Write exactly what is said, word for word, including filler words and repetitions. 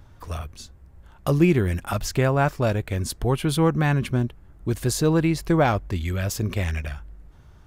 Clubs, a leader in upscale athletic and sports resort management with facilities throughout the U S and Canada.